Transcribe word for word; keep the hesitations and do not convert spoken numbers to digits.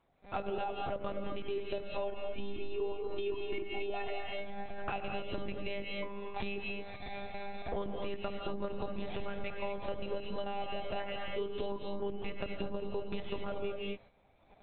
अगला प्रबंध निदेशक और सीईओ नियुक्त किया है। आगे दोस्तों देखते हैं कि उनतीस अक्टूबर को विश्व भर में कौन सा दिवस मनाया जाता है। दोस्तों उनतीस अक्टूबर को विश्व भर में